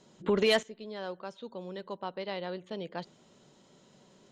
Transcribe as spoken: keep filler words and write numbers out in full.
Ipurdia zikina daukazu komuneko papera erabiltzen ikasi.